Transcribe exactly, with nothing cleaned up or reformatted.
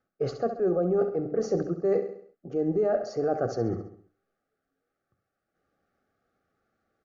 Estatuek baino enpresek dute jendea zelatatzen.